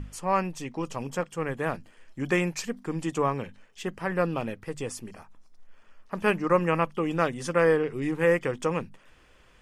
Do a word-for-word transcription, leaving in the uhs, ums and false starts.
서안지구 정착촌에 대한 유대인 출입 금지 조항을 십팔 년 만에 폐지했습니다. 한편 유럽연합도 이날 이스라엘 의회의 결정은